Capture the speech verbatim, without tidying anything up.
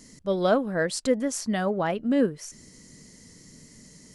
Below her stood the snow-white moose.